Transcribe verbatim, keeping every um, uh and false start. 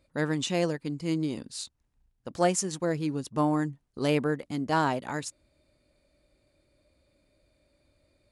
Reverend Shaler continues, the places where he was born, labored, and died are